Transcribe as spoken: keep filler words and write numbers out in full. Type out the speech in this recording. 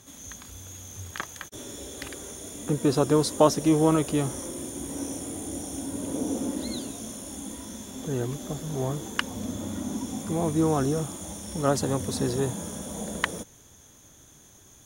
Tem pessoal, tem uns pássaros aqui voando aqui, ó. É, muito pássaro voando. Tem um avião ali, ó. Vou gravar esse avião pra vocês verem.